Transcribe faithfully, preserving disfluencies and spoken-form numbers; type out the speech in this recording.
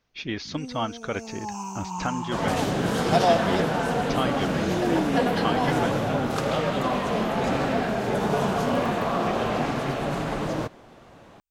She is sometimes credited as Tangerine. Tangerine. Tangerine.